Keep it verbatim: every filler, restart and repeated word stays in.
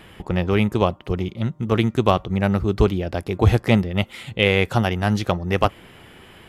僕ね、ドリンクバーとドリ、んドリンクバーとミラノ風ドリアだけごひゃくえんでね、えー、かなり何時間も粘って、